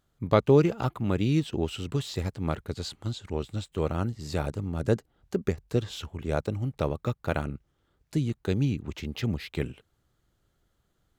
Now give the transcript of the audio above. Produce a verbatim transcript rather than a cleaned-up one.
بطور اکھ مریض اوسس بہٕ صحت مرکزس منٛز روزنس دوران زیادٕ مدد تہٕ بہتر سہولیاتن ہنٛد توقع کران، تہٕ یہ کمی وٕچھن چھ مشکل۔